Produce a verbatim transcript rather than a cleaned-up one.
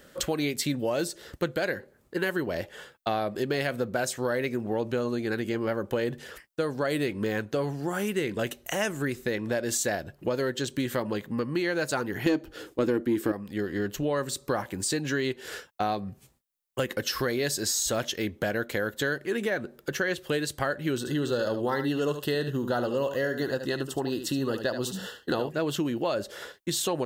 twenty eighteen was, but better in every way. Um, it may have the best writing and world building in any game I've ever played. The writing, man, the writing, like everything that is said, whether it just be from like Mimir that's on your hip, whether it be from your, your dwarves, Brock and Sindri, um, like Atreus is such a better character. And again, Atreus played his part. He was he was a, a whiny little kid who got a little arrogant at the end of twenty eighteen. Like that was, you know, that was who he was. He's so much